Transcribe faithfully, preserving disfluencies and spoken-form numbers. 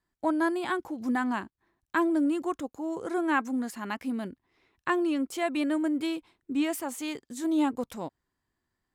अन्नानै आंखौ बुनाङा। आं नोंनि गथ'खौ रोङा बुंनो सानाखैमोन। आंनि ओंथिया बेनोमोन दि बियो सासे जुनिया गथ'।